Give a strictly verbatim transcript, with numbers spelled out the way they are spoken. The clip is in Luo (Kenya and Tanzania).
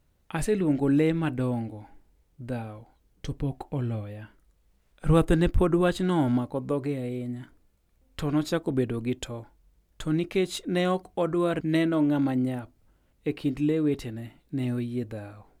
Aseluongo le madongo, dhao, to pok oloya. Ruath ne pod wachno omako dhoge ahinya, to nochako bedo gi to. To nikech ne ok odwar neno ng'ama nyap e kind le wetene, ne oyie dhao.